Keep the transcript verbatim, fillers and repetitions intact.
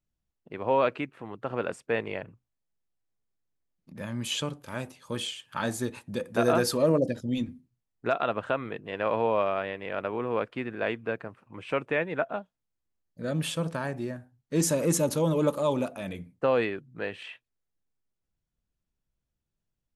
يبقى هو اكيد في المنتخب الاسباني يعني. ده مش شرط، عادي خش عايز. ده ده, ده, ده لا سؤال ولا تخمين؟ لا انا بخمن يعني، هو هو يعني انا بقول هو اكيد اللعيب ده كان في... مش شرط يعني، لا. لا مش شرط، عادي يعني. اسأل اسأل سؤال وانا اقول لك اه ولا يعني. طيب ماشي.